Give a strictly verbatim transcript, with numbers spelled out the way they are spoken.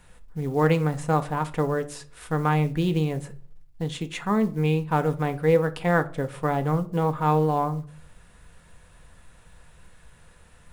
rewarding myself afterwards for my obedience, and she charmed me out of my graver character for I don't know how long.